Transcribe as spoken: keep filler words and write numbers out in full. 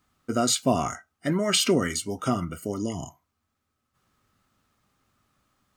thus far, and more stories will come before long.